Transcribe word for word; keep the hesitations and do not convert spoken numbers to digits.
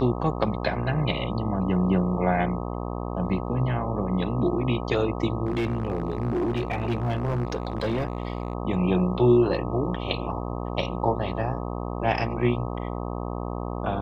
tôi có cảm cảm nắng nhẹ, nhưng mà dần dần làm làm việc với nhau, rồi những buổi đi chơi team building, rồi những buổi đi ăn liên hoan với công ty công ty á, dần dần tôi lại muốn hẹn hẹn cô này ra ra ăn riêng. Ờ,